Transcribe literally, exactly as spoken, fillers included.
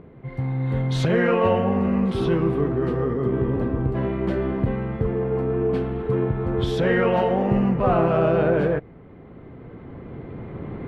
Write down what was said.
Sail on, silver girl, sail on by.